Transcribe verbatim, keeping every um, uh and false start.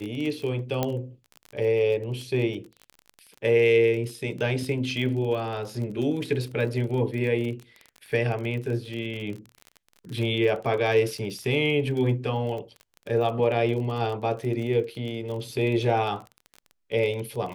isso, ou então, é, não sei, é, incen- dar incentivo às indústrias para desenvolver aí ferramentas de, de apagar esse incêndio, ou então elaborar aí uma bateria que não seja é, inflamável,